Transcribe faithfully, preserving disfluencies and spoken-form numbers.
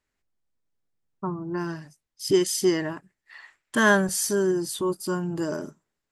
好啦，谢谢啦。但是说真的。